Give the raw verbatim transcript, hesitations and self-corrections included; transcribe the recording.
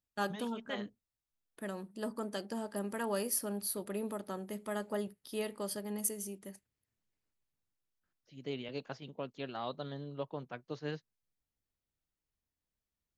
Me Contactos acá dijiste, en- perdón, los contactos acá en Paraguay son súper importantes para cualquier cosa que necesites. sí, te diría que casi en cualquier lado también los contactos es